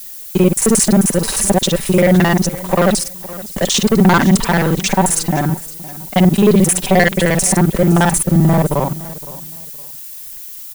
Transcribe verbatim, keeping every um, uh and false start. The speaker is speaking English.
The existence of such a fear meant, of course, that she did not entirely trust him, and viewed his character as something less than noble.